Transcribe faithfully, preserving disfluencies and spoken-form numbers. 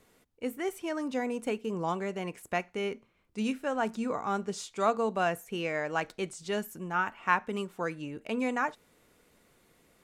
Is this healing journey taking longer than expected? Do you feel like you are on the struggle bus here? Like it's just not happening for you and you're not